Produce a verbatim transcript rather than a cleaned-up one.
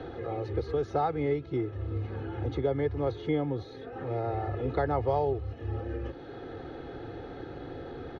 As pessoas sabem aí que antigamente nós tínhamos uh, um carnaval